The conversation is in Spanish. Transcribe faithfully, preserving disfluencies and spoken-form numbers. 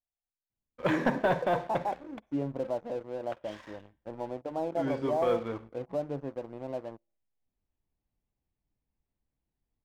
Siempre pasa eso de las canciones. El momento más inapropiado es cuando se termina la canción.